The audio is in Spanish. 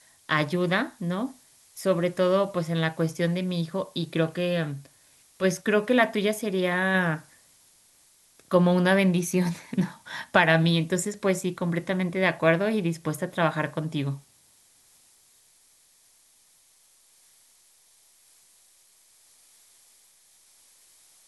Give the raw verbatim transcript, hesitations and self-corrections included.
ayuda, ¿no? Sobre todo, pues, en la cuestión de mi hijo, y creo que, pues, creo que la tuya sería como una bendición, ¿no? Para mí. Entonces, pues sí, completamente de acuerdo y dispuesta a trabajar contigo.